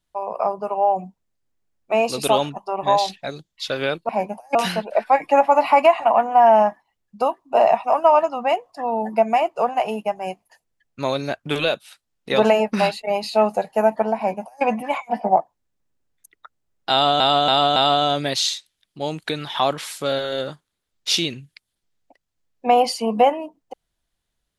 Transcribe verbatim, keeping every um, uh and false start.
او أو درغام. ماشي صح، نضرغم، درغام. ماشي حلو شغال. حاجة شاطر. ف- كده فاضل حاجة. احنا قلنا دب، احنا قلنا ولد وبنت، وجماد قلنا ايه؟ جماد. ما قلنا دولاب. يلا. دولاب. ماشي ماشي شاطر كده كل حاجة. طيب اديني حرف بقى. آه ماشي. ممكن حرف آه، شين. ماشي. بنت.